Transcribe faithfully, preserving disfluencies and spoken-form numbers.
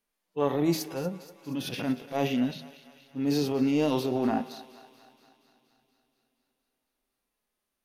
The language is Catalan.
La revista, d'unes seixanta pàgines, només es venia als abonats.